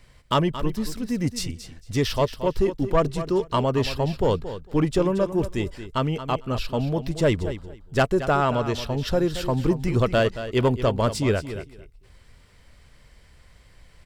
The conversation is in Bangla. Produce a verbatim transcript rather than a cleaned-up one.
আমি প্রতিশ্রুতি দিচ্ছি যে সৎপথে উপার্জিত আমাদের সম্পদ পরিচালনা করতে আমি আপনার সম্মতি চাইব, যাতে তা আমাদের সংসারের সমৃদ্ধি ঘটায় এবং তা বাঁচিয়ে রাখে।